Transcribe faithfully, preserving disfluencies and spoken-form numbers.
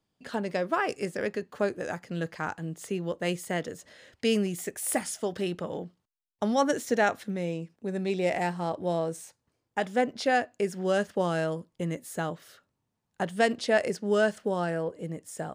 kind of go, right, is there a good quote that I can look at and see what they said as being these successful people? And one that stood out for me with Amelia Earhart was, adventure is worthwhile in itself. Adventure is worthwhile in itself.